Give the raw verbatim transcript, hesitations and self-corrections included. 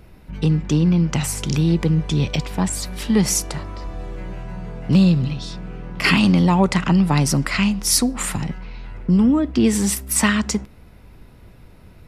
in denen das Leben dir etwas flüstert. Nämlich keine laute Anweisung, kein Zufall, nur dieses zarte